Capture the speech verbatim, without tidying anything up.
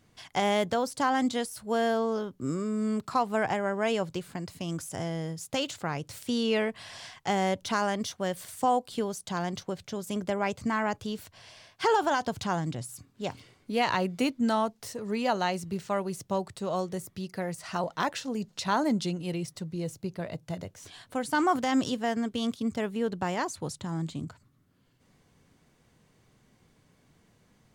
Uh, those challenges will um, cover an array of different things. Uh, stage fright, fear, uh, challenge with focus, challenge with choosing the right narrative. Hell of a lot of challenges. Yeah. Yeah, I did not realize before we spoke to all the speakers how actually challenging it is to be a speaker at TEDx. For some of them, even being interviewed by us was challenging.